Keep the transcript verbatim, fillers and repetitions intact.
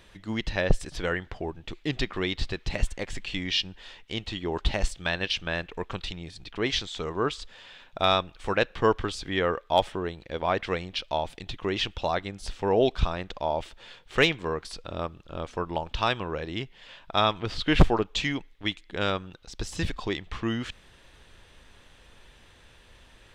G U I tests, it's very important to integrate the test execution into your test management or continuous integration servers. Um, for that purpose, we are offering a wide range of integration plugins for all kind of frameworks um, uh, for a long time already. Um, with Squish four point two, we um, specifically improved